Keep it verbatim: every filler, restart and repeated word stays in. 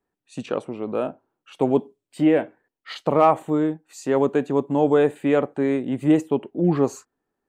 сейчас уже, да, что вот те штрафы, все вот эти вот новые оферты и весь тот ужас,